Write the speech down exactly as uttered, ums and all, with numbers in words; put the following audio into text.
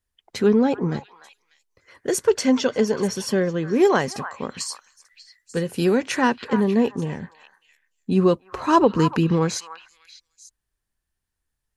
to enlightenment. This potential isn't necessarily realized, of course, but if you are trapped in a nightmare, you will probably be more